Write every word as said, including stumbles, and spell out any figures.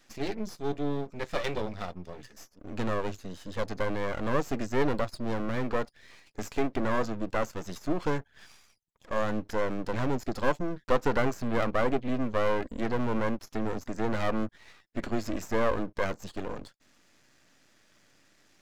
des Lebens, wo du eine Veränderung haben wolltest. Genau, richtig. Ich hatte deine Annonce gesehen und dachte mir, mein Gott, das klingt genauso wie das, was ich suche. Und ähm, dann haben wir uns getroffen. Gott sei Dank sind wir am Ball geblieben, weil jeden Moment, den wir uns gesehen haben, begrüße ich sehr und der hat sich gelohnt.